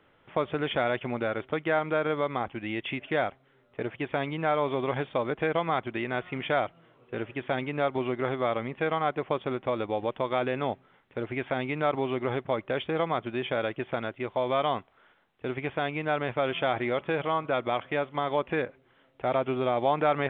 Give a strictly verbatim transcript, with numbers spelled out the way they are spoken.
فاصله شهرک مدرس تا گرم دره و محدوده چیتگر. ترافیک سنگین در آزادراه ثابت تهران محدوده نسیم شهر. ترافیک سنگین در بزرگراه ورامین تهران حد فاصله طالب آباد تا قلعه نو. ترافیک سنگین در بزرگراه پاکدشت تهران محدوده شهرک صنعتی خاوران. ترافیک سنگین در محور شهریار تهران در برخی از مقاطع. تردد روان در